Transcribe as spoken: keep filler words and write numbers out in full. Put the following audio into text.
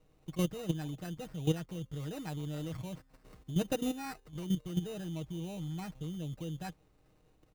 Y como todo en Alicante asegura que el problema viene de lejos y no termina de entender el motivo, más teniendo en cuenta